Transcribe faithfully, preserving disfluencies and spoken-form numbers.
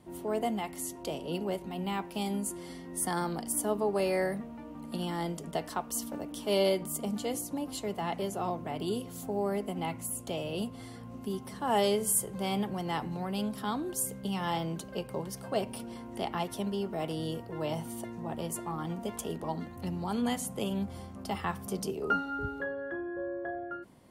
for the next day with my napkins, some silverware, and the cups for the kids, and just make sure that is all ready for the next day, because then when that morning comes and it goes quick, that I can be ready with what is on the table and one less thing to have to do.